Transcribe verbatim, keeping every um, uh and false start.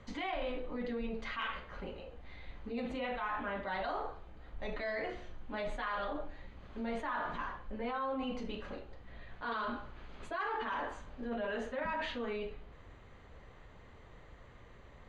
Today we're doing tack cleaning. You can see I've got my bridle, my girth, my saddle, and my saddle pad, and they all need to be cleaned. Um, saddle pads, you'll notice they're actually